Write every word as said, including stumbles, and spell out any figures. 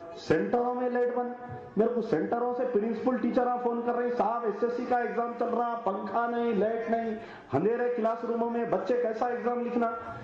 सेंटरों में लाइट बंद, मेरे को सेंटरों से प्रिंसिपल टीचर फोन कर रहे हैं, साहब एसएससी का एग्जाम चल रहा, पंखा नहीं, लाइट नहीं, अंधेरे क्लासरूमों में बच्चे कैसा एग्जाम लिखना।